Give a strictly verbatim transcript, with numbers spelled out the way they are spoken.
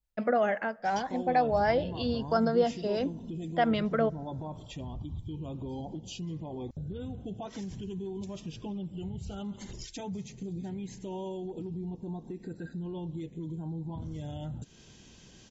probar acá en Paraguay y cuando viajé también probé. Babcia i którego utrzymywały. Był chłopakiem, który był no właśnie szkolnym prymusem, chciał być programistą, lubił matematykę, technologię, programowanie.